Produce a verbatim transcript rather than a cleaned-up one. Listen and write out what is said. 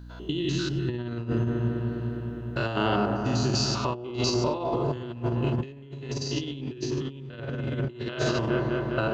if and uh, this is how it's called, and then you can see in the screen that it has some uh,